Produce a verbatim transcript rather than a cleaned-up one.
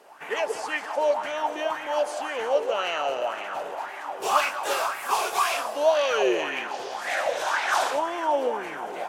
Esse fogão me emociona. Dois. Um.